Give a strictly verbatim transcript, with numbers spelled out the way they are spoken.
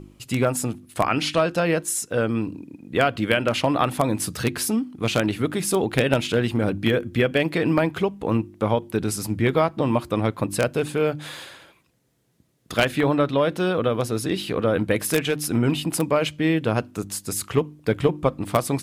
die ganzen Veranstalter jetzt, ähm, ja, die werden da schon anfangen zu tricksen. Wahrscheinlich wirklich so, okay, dann stelle ich mir halt Bier, Bierbänke in meinen Club und behaupte, das ist ein Biergarten und mache dann halt Konzerte für dreihundert, vierhundert Leute oder was weiß ich. Oder im Backstage jetzt in München zum Beispiel, da hat das, das Club, der Club hat ein Fassungs